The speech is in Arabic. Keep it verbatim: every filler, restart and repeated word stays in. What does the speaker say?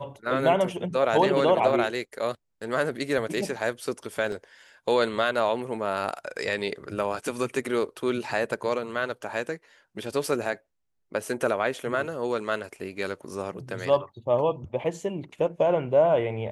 بالظبط. المعنى اللي المعنى انت مش انت، بتدور هو عليه اللي هو اللي بيدور بيدور عليه. عليك. اه المعنى بيجي لما تعيش الحياة بصدق فعلا. هو المعنى عمره ما، يعني لو هتفضل تجري طول حياتك ورا المعنى بتاع حياتك مش هتوصل لحاجة. بس انت لو عايش لمعنى، هو المعنى هتلاقيه جالك وظهر قدام عينك. بالظبط. فهو بحس الكتاب فعلا ده يعني